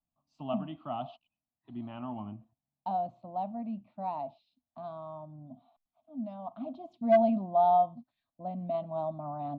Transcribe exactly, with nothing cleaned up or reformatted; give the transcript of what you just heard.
Celebrity crush. Could be man or woman. Oh, celebrity crush. Um, I don't know. I just really love Lin-Manuel Miranda.